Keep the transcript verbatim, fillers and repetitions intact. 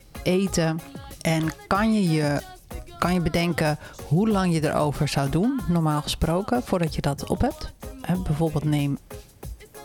eten. En kan je, je, kan je bedenken hoe lang je erover zou doen, normaal gesproken, voordat je dat op hebt? Uh, bijvoorbeeld neem